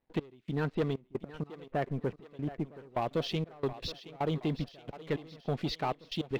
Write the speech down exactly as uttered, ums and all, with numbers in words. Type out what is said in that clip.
poteri, finanziamenti e finanziamenti tecnico e specialistico adeguato sia in grado di assicurare in tempi certi che il confiscato sia